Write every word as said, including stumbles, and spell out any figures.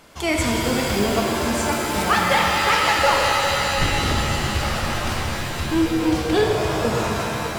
쉽게 정도를 듣는 것부터 시작해요. 안 돼! 닥쳐! 응, 응, 응.